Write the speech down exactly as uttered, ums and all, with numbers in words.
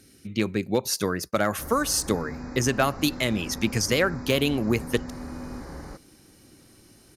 deal big whoop stories, but our first story is about the Emmys because they are getting with the